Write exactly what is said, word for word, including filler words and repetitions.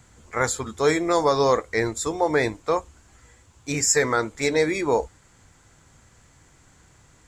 resultó innovador en su momento y se mantiene vivo.